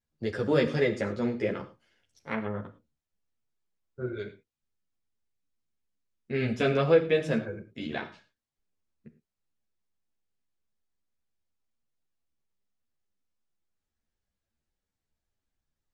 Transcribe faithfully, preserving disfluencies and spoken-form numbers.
你可不可以快点讲重点哦？啊，是，嗯，真的会变成很低啦。